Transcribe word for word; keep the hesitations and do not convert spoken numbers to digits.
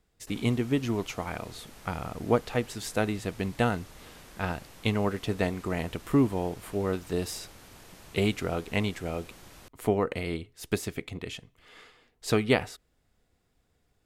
the individual trials, uh, what types of studies have been done uh, in order to then grant approval for this, a drug, any drug, for a specific condition. So yes,